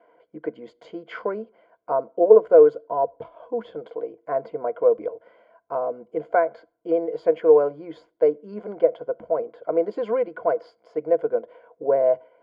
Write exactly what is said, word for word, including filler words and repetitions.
You could use tea tree. Um, all of those are potently antimicrobial. Um, in fact, in essential oil use, they even get to the point, I mean, this is really quite significant, where